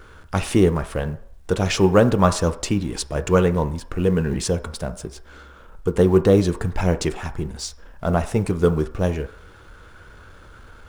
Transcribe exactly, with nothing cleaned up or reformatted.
I fear, my friend, that I shall render myself tedious by dwelling on these preliminary circumstances, but they were days of comparative happiness, and I think of them with pleasure.